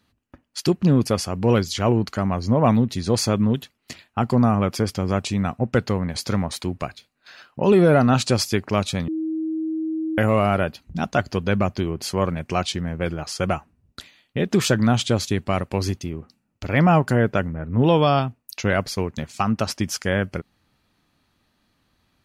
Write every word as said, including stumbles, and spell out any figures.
Stupňujúca sa bolesť žalúdka ma znova núti zosadnúť, ako náhle cesta začína opätovne strmo stúpať. Olivera našťastie k tlačeniu prehovárať a takto debatujúc svorne tlačíme vedľa seba. Je tu však našťastie pár pozitív. Premávka je takmer nulová, čo je absolútne fantastické.